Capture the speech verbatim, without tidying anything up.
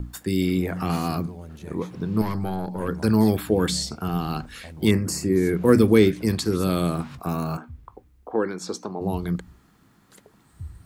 the uh, the normal or the normal force uh, into or the weight into the uh, coordinate system along and